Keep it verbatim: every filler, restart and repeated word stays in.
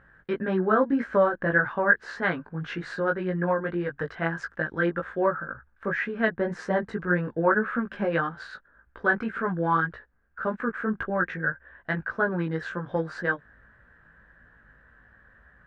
It may well be thought that her heart sank when she saw the enormity of the task that lay before her, for she had been sent to bring order from chaos, plenty from want, comfort from torture, and cleanliness from wholesale